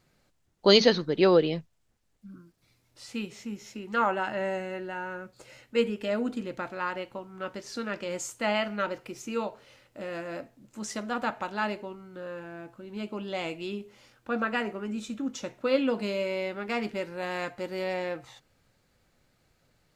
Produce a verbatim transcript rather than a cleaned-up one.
con i suoi superiori. Mm. Sì, sì, sì, no, la- eh, la- vedi che è utile parlare con una persona che è esterna perché se io eh, fossi andata a parlare con, eh, con i miei colleghi, poi magari come dici tu c'è quello che magari per, eh, per, eh,